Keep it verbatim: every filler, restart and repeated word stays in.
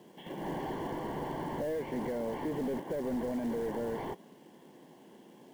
There she goes. She's a bit stubborn going into reverse.